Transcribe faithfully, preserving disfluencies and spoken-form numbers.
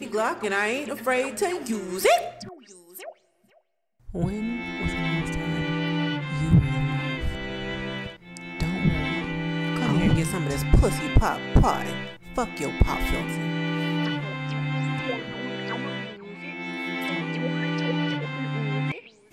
Glock and I ain't afraid to use it. When was the last time you were in love? Don't worry. Come oh. here and get some of this pussy pop pie. Fuck your pop filter.